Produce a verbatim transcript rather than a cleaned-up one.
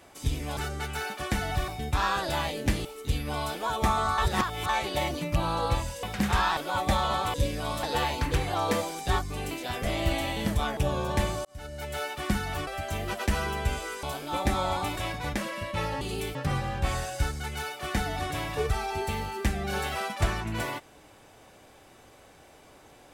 aláìní ìrànlọ́wọ́ aláìlẹ́nìkan àlọ́wọ́ ìrànlọ́wọ́ aláìní ọ̀ dákun jàre wá rò. ọlọ́wọ́